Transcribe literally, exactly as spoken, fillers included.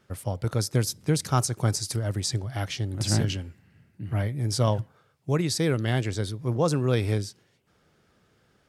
their fault, because there's there's consequences to every single action and That's decision, right? Mm-hmm. right? And so, yeah. what do you say to a manager who says it wasn't really his?